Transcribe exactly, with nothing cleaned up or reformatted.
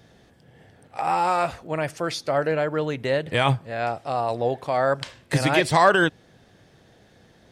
Uh, when I first started, I really did. Yeah? Yeah, uh, low carb. Because it I, gets harder.